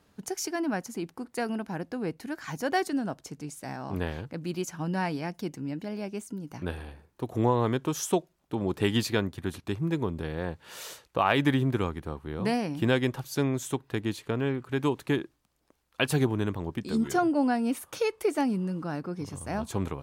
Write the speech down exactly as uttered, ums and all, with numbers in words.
도착 시간에 맞춰서 입국장으로 바로 또 외투를 가져다주는 업체도 있어요. 네. 그러니까 미리 전화 예약해두면 편리하겠습니다. 네. 또 공항하면 또 수속 또 뭐 대기 시간 길어질 때 힘든 건데 또 아이들이 힘들어하기도 하고요. 네. 기나긴 탑승 수속 대기 시간을 그래도 어떻게 알차게 보내는 방법이 있다고요. 인천공항에 스케이트장 있는 거 알고 계셨어요? 어, 처음 들어봤어요.